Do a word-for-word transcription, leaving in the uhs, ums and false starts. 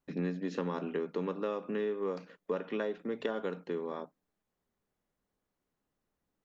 Business भी संभाल रहे हो, तो मतलब अपने वर्क लाइफ में क्या करते हो आप?